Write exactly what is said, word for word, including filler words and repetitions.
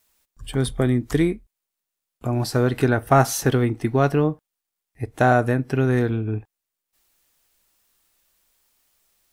Show Spanning Tree. Vamos a ver que la faz cero veinticuatro está dentro del